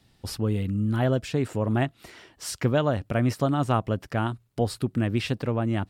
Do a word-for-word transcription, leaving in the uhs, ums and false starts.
o svojej najlepšej forme, skvele premyslená zápletka, postupné vyšetrovanie a